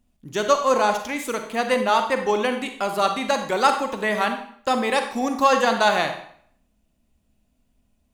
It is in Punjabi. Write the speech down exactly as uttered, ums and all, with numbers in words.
ਜਦੋਂ ਉਹ ਰਾਸ਼ਟਰੀ ਸੁਰੱਖਿਆ ਦੇ ਨਾਂ 'ਤੇ ਬੋਲਣ ਦੀ ਆਜ਼ਾਦੀ ਦਾ ਗਲਾ ਘੁੱਟਦੇ ਹਨ ਤਾਂ ਮੇਰਾ ਖੂਨ ਖੌਲ ਜਾਂਦਾ ਹੈ।